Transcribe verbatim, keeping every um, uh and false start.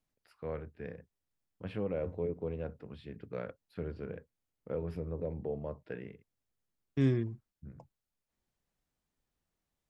使われて、まあ、将来はこういう子になってほしいとか、それぞれ親御さんの願望もあったり、うん。うん、